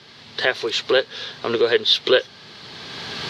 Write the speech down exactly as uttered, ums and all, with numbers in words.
halfway split. I'm gonna go ahead and split